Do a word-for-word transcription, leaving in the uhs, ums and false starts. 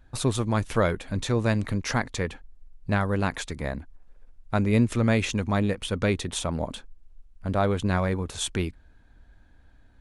muscles of my throat, until then contracted, now relaxed again, and the inflammation of my lips abated somewhat, and I was now able to speak.